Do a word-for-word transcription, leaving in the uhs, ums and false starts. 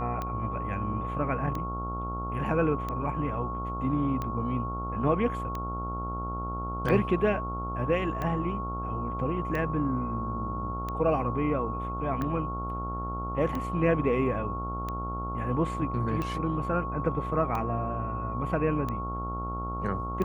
أما ب- يعني لما بتفرج على الاهلي، ايه الحاجه اللي بتفرحني او بتديني دوبامين؟ ان هو بيكسب. غير ايوه. كده اداء الاهلي او طريقه لعب الكره العربيه او الافريقيه عموما، هي تحس ان هي بدائيه قوي. يعني بص، تيجي ماشي. تقارن مثلا، انت بتتفرج على مثلا ريال مدريد، اه.